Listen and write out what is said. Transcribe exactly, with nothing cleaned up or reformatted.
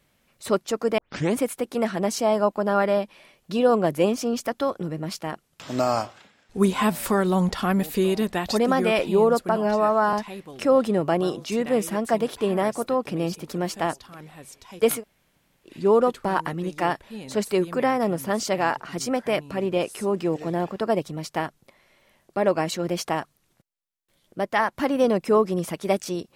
率直で建設的な話し合いが行われ、議論が前進したと述べました。We have for a long time feared that これまでヨーロッパ側は協議の場に十分参加できていないことを懸念してきました。ですが、ヨーロッパ、アメリカ、そしてウクライナのさん者が初めてパリで協議を行うことができました。バロ外相でした。また、パリでの協議に先立ち、